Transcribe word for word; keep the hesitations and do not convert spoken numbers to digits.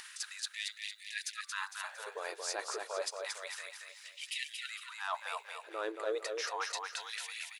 For I have sacrificed everything. He can't live without me, and I am going to try to die for him.